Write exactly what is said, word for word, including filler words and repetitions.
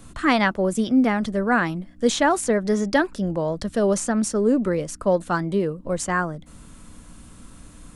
Pineapple was eaten down to the rind. The shell served as a dunking bowl to fill with some salubrious cold fondue or salad.